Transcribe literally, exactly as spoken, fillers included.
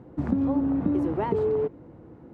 Hope is irrational.